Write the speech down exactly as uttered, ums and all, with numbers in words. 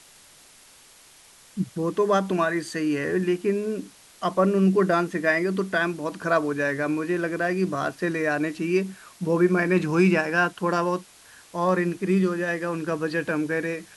वो तो बात तुम्हारी सही है, लेकिन अपन उनको डांस सिखाएंगे तो टाइम बहुत खराब हो जाएगा। मुझे लग रहा है कि बाहर से ले आने चाहिए। वो भी मैनेज हो ही जाएगा थोड़ा बहुत, और इंक्रीज हो जाएगा उनका बजट हम कह रहे।